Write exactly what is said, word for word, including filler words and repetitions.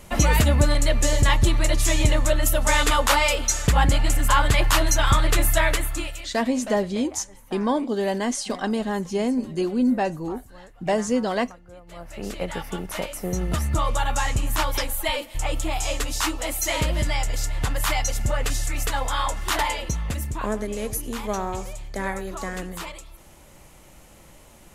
Here's the real in the building, I keep it a trillion, the realest around my way. While niggas is all in their feelings, are only concerned is getting... Charis Davids est membre de la nation amérindienne des Winnebago, basée dans la... On the next Evolve, Diary of Diamond.